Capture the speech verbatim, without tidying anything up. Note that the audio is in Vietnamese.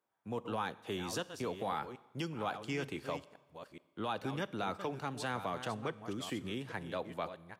Một loại thì rất hiệu quả, nhưng loại kia thì không. Loại thứ nhất là không tham gia vào trong bất cứ suy nghĩ, hành động và